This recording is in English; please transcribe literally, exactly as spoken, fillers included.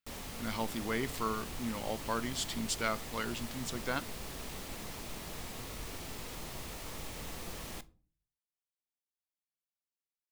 in a healthy way for, you know, all parties, team, staff, players, and things like that.